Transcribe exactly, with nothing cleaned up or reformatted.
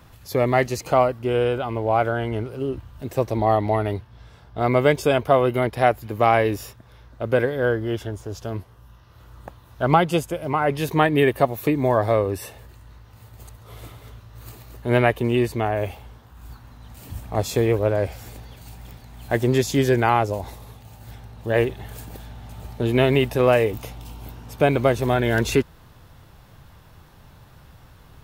So I might just call it good on the watering and, until tomorrow morning. Um, eventually I'm probably going to have to devise a better irrigation system. I might just, I just might need a couple feet more hose. And then I can use my, I'll show you what I, I can just use a nozzle, right? There's no need to like spend a bunch of money on shit.